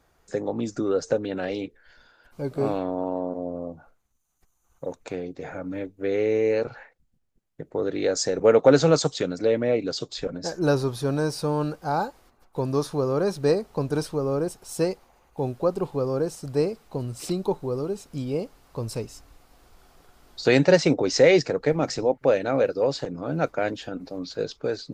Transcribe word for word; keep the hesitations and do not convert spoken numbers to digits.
Tengo mis dudas también ahí. Ok. Ah, ok, déjame ver qué podría ser. Bueno, ¿cuáles son las opciones? Léeme ahí las Eh, opciones. Las opciones son A con dos jugadores, B con tres jugadores, C con cuatro jugadores, D con cinco jugadores y E con seis. Estoy entre cinco y seis, creo que máximo pueden haber doce, ¿no? En la cancha, entonces, pues